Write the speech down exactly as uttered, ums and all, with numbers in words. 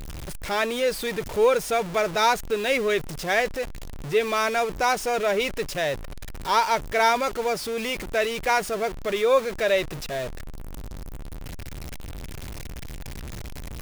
स्थानीय सूदिखोर सब बर्दाश्त नहि होइत छथि जे मानवतासँ रहित छथि आ आक्रामक वसूलीक तरीका सभक प्रयोग करैत छथि।